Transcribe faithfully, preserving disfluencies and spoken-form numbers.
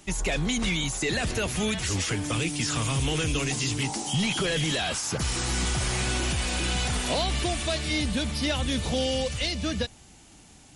Jusqu'à minuit, c'est l'after-foot. Je vous fais le pari qui sera rarement même dans les dix-huit. Nicolas Villas. En compagnie de Pierre Ducrot et de